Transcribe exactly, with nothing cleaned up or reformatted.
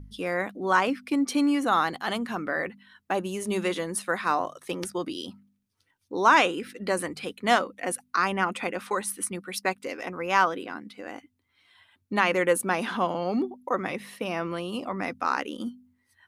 Here, life continues on unencumbered by these new visions for how things will be. Life doesn't take note as I now try to force this new perspective and reality onto it. Neither does my home or my family or my body.